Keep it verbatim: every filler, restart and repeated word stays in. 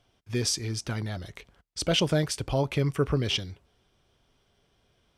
This is dynamic. Special thanks to Paul Kim for permission.